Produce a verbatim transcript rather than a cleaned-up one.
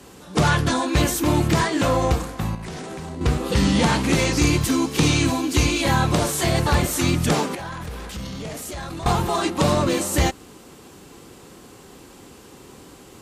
Guarda o mesmo calor e acredito que um dia você vai se tocar que esse amor foi bom e certo.